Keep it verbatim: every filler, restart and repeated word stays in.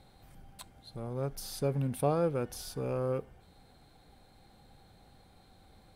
So that's seven and five. That's uh,